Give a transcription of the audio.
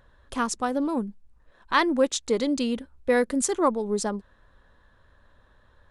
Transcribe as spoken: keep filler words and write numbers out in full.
cast by the moon, and which did indeed bear considerable resemblance